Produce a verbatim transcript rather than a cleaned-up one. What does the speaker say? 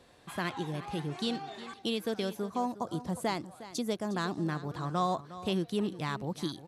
三亿的退休金，因为做掉资方恶意脱产，真侪工人唔那无头路，退休金也无去。